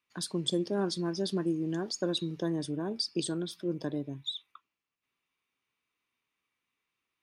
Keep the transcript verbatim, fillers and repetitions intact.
Es concentren als marges meridionals de les muntanyes Urals i zones frontereres.